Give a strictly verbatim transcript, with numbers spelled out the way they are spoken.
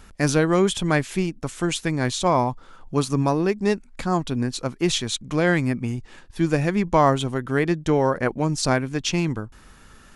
As I rose to my feet, the first thing I saw was the malignant countenance of Ishis glaring at me through the heavy bars of a grated door at one side of the chamber.